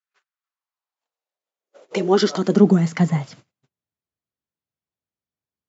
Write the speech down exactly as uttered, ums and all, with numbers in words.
Ты можешь что-то другое сказать?